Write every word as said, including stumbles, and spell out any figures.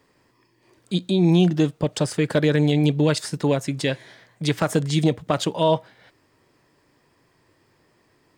I, i nigdy podczas swojej kariery nie, nie byłaś w sytuacji, gdzie, gdzie facet dziwnie popatrzył, o